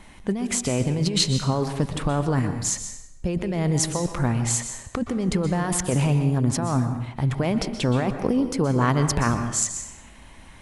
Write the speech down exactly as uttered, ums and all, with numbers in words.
The next day the magician called for the twelve lamps, paid the man his full price, put them into a basket hanging on his arm, and went directly to Aladdin's palace.